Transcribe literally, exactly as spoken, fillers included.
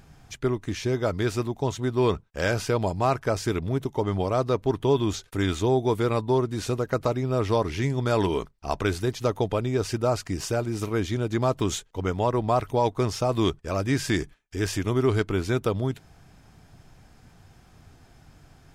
pelo que chega à mesa do consumidor. Essa é uma marca a ser muito comemorada por todos, frisou o governador de Santa Catarina, Jorginho Melo. A presidente da companhia Cidasc, Celis Regina de Matos, comemora o marco alcançado. Ela disse: esse número representa muito